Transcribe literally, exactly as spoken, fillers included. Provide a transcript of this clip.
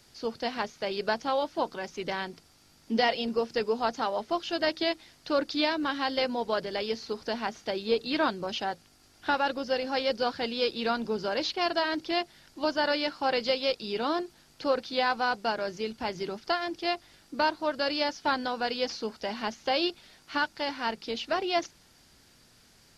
سوخت هسته‌ای به توافق رسیدند. در این گفتگوها توافق شده که ترکیه محل مبادله سوخت هسته‌ای ایران باشد. خبرگزاری‌های داخلی ایران گزارش کردند که وزرای خارجه ایران، ترکیه و برزیل پذیرفتند که برخورداری از فناوری سوخت هسته‌ای حق هر کشوری است